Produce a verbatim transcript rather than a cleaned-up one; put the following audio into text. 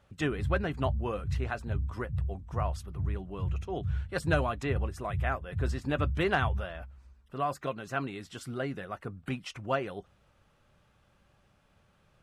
do is, when they've not worked, he has no grip or grasp of the real world at all. He has no idea what it's like out there, because he's never been out there. For the last God knows how many years, just lay there like a beached whale.